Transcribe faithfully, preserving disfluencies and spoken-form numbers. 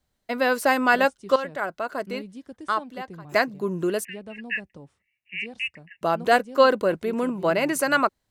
वेवसाय मालक कर टाळपाखातीर आपल्या खात्यांत गुंडूल आसा. जबाबदार कर भरपी म्हूण बरें दिसना म्हाका.